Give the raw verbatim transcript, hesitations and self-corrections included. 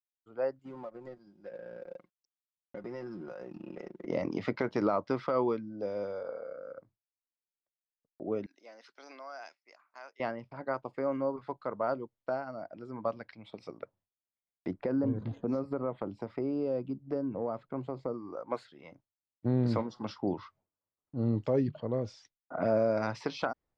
النزولات دي وما بين ال ما بين ال ال يعني فكرة العاطفة وال وال يعني فكرة ان هو في ح- يعني في حاجة عاطفية وان هو بيفكر بعقله وبتاع. انا لازم ابعت لك المسلسل ده. بيتكلم مم. بنظرة فلسفية جدا. هو على فكرة مسلسل مصري يعني، بس هو مم. مش مشهور. مم. طيب خلاص. أه هسيرش